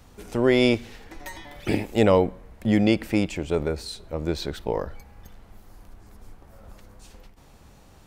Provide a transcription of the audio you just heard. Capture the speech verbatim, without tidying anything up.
Three, you know, unique features of this of this Explorer.